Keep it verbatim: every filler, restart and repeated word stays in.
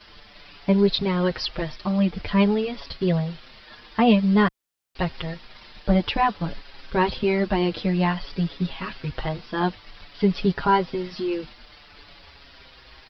and which now expressed only the kindliest feeling. I am not a spectre, but a traveler, brought here by a curiosity he half repents of, since he causes you